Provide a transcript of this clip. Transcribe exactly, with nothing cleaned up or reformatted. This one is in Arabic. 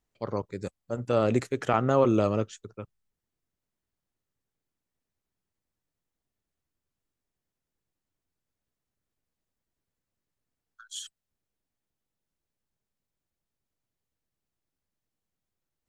بره وكده، فانت ليك فكره عنها ولا مالكش فكره؟